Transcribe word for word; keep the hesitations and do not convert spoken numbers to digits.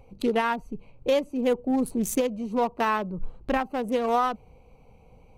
tirasse esse recurso e ser deslocado para fazer obra